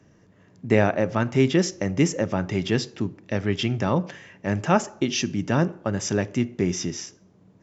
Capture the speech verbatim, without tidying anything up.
There are advantages and disadvantages to averaging down, and thus it should be done on a selective basis.